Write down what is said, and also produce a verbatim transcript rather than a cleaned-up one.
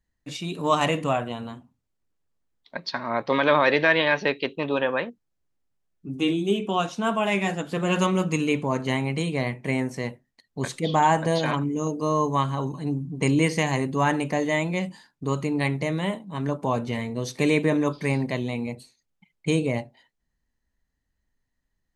ऋषि वो हरिद्वार जाना है। अच्छा हाँ, तो मतलब हरिद्वार यहाँ से कितनी दूर है भाई? दिल्ली पहुंचना पड़ेगा। सबसे पहले तो हम लोग दिल्ली पहुंच जाएंगे, ठीक है, ट्रेन से। उसके अच्छा बाद अच्छा। हम लोग वहाँ दिल्ली से हरिद्वार निकल जाएंगे। दो तीन घंटे में हम लोग पहुंच जाएंगे, उसके लिए भी हम लोग ट्रेन कर लेंगे, ठीक है।